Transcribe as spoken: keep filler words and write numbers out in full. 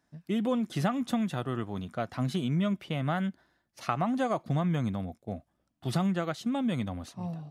일본 기상청 자료를 보니까 당시 인명 피해만 사망자가 구만 명이 넘었고 부상자가 십만 명이 넘었습니다. 어.